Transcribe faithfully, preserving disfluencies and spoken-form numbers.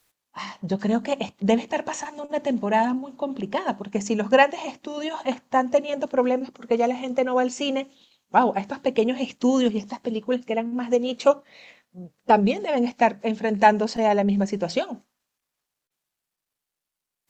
Ah, Yo creo que es- debe estar pasando una temporada muy complicada, porque si los grandes estudios están teniendo problemas porque ya la gente no va al cine, wow, estos pequeños estudios y estas películas que eran más de nicho mm, también deben estar enfrentándose a la misma situación.